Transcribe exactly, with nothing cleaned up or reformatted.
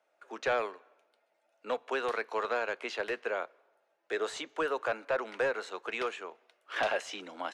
escucharlo. No puedo recordar aquella letra, pero sí puedo cantar un verso criollo, así nomás.